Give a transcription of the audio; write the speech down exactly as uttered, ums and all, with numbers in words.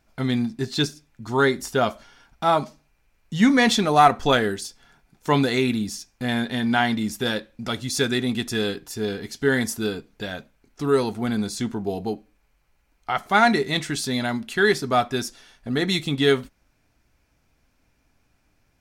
I mean, it's just great stuff. Um, you mentioned a lot of players from the eighties and, and nineties that, like you said, they didn't get to to experience the that thrill of winning the Super Bowl. But I find it interesting, and I'm curious about this, and maybe you can give